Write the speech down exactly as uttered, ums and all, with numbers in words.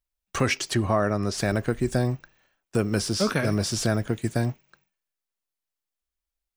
pushed too hard on the Santa cookie thing, the Missus Okay. the Missus Santa cookie thing.